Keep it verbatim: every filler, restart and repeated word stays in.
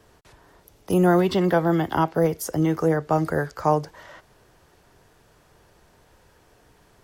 The Norwegian government operates a nuclear bunker called